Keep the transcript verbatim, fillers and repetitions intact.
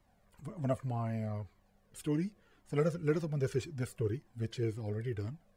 one of my uh, story. So let us let us open this this story, which is already done.